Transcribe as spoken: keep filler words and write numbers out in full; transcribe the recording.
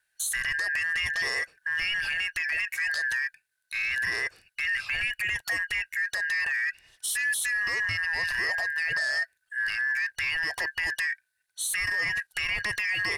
ಸರಿದ ಬಂದೀಗ ನೀನ್ ಹೇಳಿದ್ದೆಗಳು ಕೇಳ್ತತೆ ಈಗ ಇಲ್ಲಿ ಹೇಳಿದ್ರೆ ಕೊಟ್ಟೆ ಕೇಳ್ತತಾರೆ ಸಿನ್ ಸಿನ್ ನಿನ್ ಮದುವೆ ಆದ್ಮೇಲೆ ನಿನ್ಗೆ ದೇವ ಕೊಟ್ಟೈತೆ ಸರ್ ಇದು ತೆರೆದ ತೆಗೆದು